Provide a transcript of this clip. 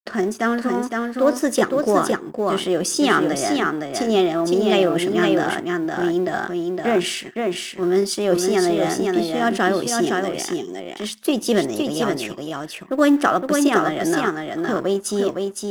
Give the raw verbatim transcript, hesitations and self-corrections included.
团当中多次讲过，就是有信仰的人，青年人，我们应该有什么样的什么样的婚姻的婚姻的认识认识。我们是有信仰的人，必须要找有信仰的人，这是最基本的一个要求。如果你找了不信仰的人呢，会有危机。